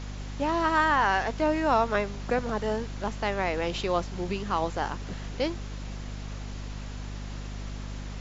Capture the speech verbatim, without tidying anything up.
Yeah, I tell you ah, my grandmother last time right when she was moving house ah, then